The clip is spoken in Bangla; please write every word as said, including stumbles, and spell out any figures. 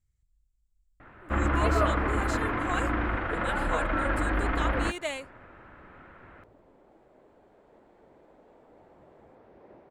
ভূতের সামনে আসার ভয় আমার হাড় পর্যন্ত কাঁপিয়ে দেয়।